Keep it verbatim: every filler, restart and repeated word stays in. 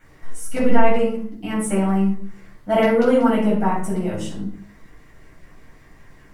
scuba diving and sailing, that I really want to give back to the ocean.